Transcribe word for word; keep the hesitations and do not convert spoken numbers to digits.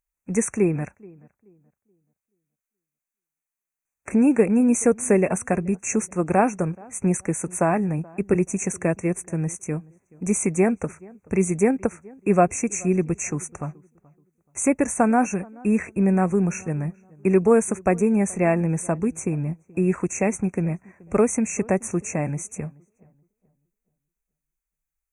Дисклеймер. Книга не несет цели оскорбить чувства граждан с низкой социальной и политической ответственностью, диссидентов, президентов и вообще чьи-либо чувства. Все персонажи и их имена вымышлены, и любое совпадение с реальными событиями и их участниками просим считать случайностью.